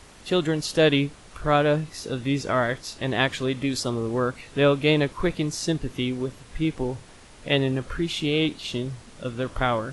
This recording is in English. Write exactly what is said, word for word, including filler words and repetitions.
children study products of these arts and actually do some of the work, they'll gain a quickened sympathy with the people and an appreciation of their power.